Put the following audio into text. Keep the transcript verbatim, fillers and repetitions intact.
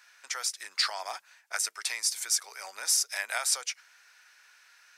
interest in trauma as it pertains to physical illness, and as such,